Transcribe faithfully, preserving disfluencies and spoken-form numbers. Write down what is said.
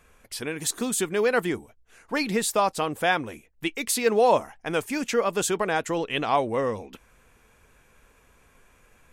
In an exclusive new interview. Read his thoughts on family, the Ixian War, and the future of the supernatural in our world.